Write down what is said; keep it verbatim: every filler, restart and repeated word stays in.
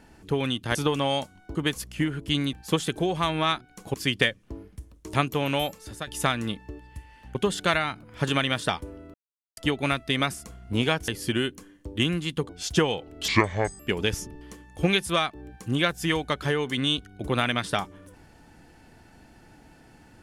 等に対するの特別給付金に、そして後半はこれについて担当の佐々木さんに、今年から始まりました行っていますにがつにする臨時特市長記者発表です。今月はにがつようか火曜日に行われました